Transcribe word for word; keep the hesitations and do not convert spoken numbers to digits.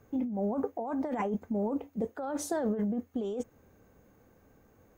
mode or the right mode, the cursor will be placed